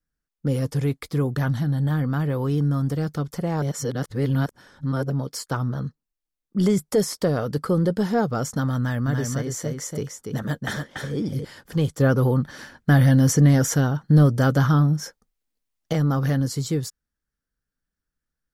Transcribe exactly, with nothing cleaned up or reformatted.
Med ett ryck drog han henne närmare och in under ett av trädsidatvillarna mot stammen. Lite stöd kunde behövas när man närmade, närmade sig sextio. Nej men nej, fnittrade hon när hennes näsa nuddade hans. En av hennes ljus